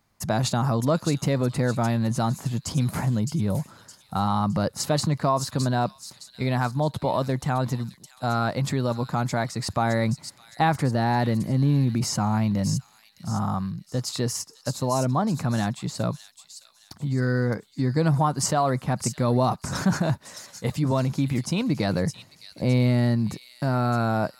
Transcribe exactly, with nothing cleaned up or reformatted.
Sebastian Aho. Luckily, Teuvo Teravainen is on such a team-friendly deal. Uh, but Svechnikov's coming up. You're going to have multiple other talented uh, entry-level contracts expiring after that and, and needing to be signed. And um, that's just that's a lot of money coming at you. So you're you're going to want the salary cap to go up if you want to keep your team together. And uh,